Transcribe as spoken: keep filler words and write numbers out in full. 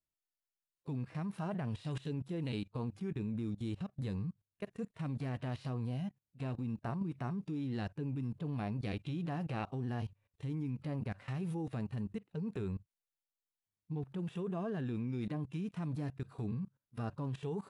Cùng khám phá đằng sau sân chơi này còn chưa đựng điều gì hấp dẫn, cách thức tham gia ra sao nhé. Gawin tám mươi tám tuy là tân binh trong mảng giải trí đá gà online, thế nhưng trang gặt hái vô vàn thành tích ấn tượng. Một trong số đó là lượng người đăng ký tham gia cực khủng, và con số